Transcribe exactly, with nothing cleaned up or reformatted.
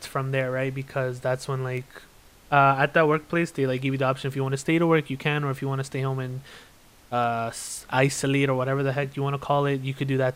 from there, right? Because that's when like uh at that workplace they like give you the option if you want to stay to work you can, or if you want to stay home and uh isolate or whatever the heck you want to call it, you could do that